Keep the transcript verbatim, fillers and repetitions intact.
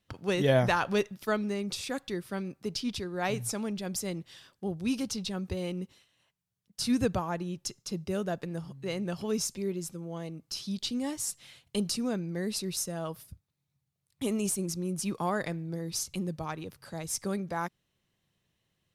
with yeah. that with from the instructor, from the teacher, right? Yeah. Someone jumps in. Well, we get to jump in to the body to, to build up, and the and the Holy Spirit is the one teaching us. And to immerse yourself in these things means you are immersed in the body of Christ. Going back